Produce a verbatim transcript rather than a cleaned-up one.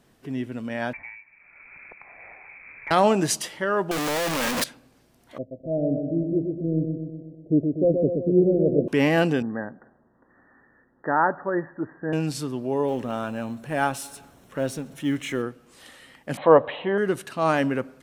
You can even imagine. Now in this terrible moment, at the time, Jesus seems to express a feeling of abandonment. God placed the sins of the world on him, past, present, future. And for a period of time, it appears